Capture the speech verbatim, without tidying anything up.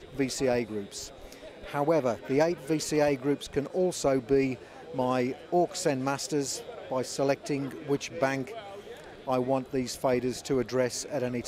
V C A groups. However, the eight V C A groups can also be my AUXSend masters by selecting which bank I want these faders to address at any